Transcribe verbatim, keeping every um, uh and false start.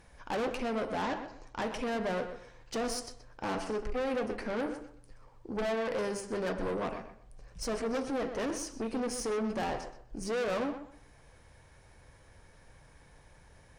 I don't care about that. I care about just uh, for the period of the curve, where is the nail below water? So if we're looking at this, we can assume that zero